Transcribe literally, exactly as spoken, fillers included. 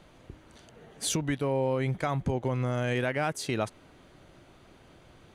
Subito in campo con i ragazzi, la